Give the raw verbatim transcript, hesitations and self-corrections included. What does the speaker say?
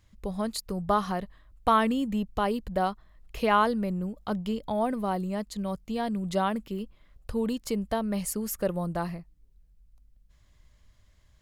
ਪਹੁੰਚ ਤੋਂ ਬਾਹਰ ਪਾਣੀ ਦੀ ਪਾਈਪ ਦਾ ਖਿਆਲ ਮੈਨੂੰ ਅੱਗੇ ਆਉਣ ਵਾਲੀਆਂ ਚੁਣੌਤੀਆਂ ਨੂੰ ਜਾਣ ਕੇ ਥੋੜ੍ਹੀ ਚਿੰਤਾ ਮਹਿਸੂਸ ਕਰਵਾਉਂਦਾ ਹੈ।